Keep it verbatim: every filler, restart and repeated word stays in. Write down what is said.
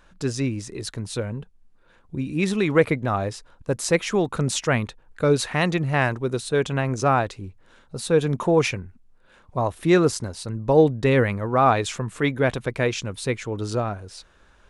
disease is concerned, we easily recognize that sexual constraint goes hand in hand with a certain anxiety, a certain caution, while fearlessness and bold daring arise from free gratification of sexual desires.